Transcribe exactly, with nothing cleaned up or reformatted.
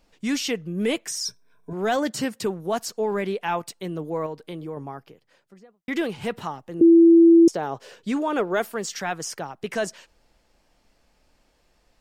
You should mix relative to what's already out in the world in your market. For example, if you're doing hip hop and style, you want to reference Travis Scott because